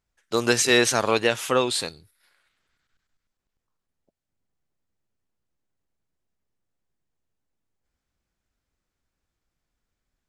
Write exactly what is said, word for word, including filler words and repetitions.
¿Dónde se desarrolla Frozen?